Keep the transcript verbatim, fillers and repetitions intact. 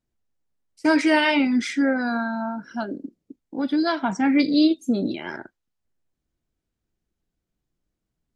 消失的爱人是很，我觉得好像是一几年，